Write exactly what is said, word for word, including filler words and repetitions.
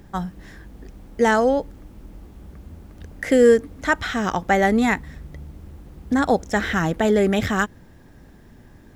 อ๋อแล้วคือถ้าผ่าออกไปแล้วเนี่ยหน้าอกจะหายไปเลยไหมคะ